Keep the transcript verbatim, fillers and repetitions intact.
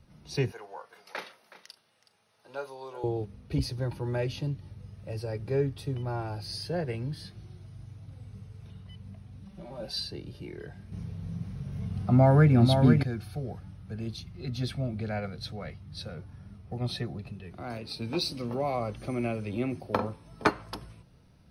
see if it'll work. Another little piece of information, as I go to my settings, let's see here. I'm already on I'm speed code four, but it, it just won't get out of its way. So we're gonna see what we can do. All right, so this is the rod coming out of the M core.